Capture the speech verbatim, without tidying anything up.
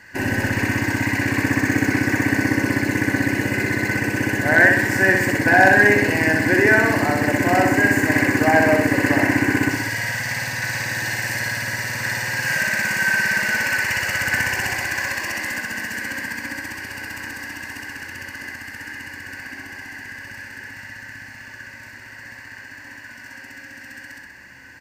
Alright, to save some battery and video, I'm going to pause this and I'm going to drive up to the front.